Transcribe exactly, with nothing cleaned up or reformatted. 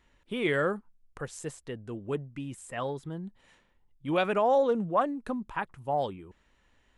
"Here," persisted the would-be salesman, "you have it all in one compact volume.